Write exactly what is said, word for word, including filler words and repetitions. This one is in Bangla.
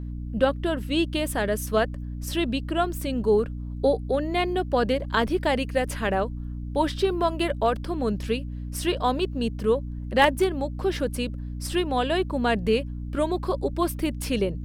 Doctor V K Saraswat, Shri Vikram Singh Gour ও অন্যান্য পদের আধিকারিকরা ছাড়াও পশ্চিমবঙ্গের অর্থমন্ত্রী শ্রী অমিত মিত্র, রাজ্যের মুখ্য সচিব শ্রী মলয় কুমার দে প্রমুখ উপস্থিত ছিলেন।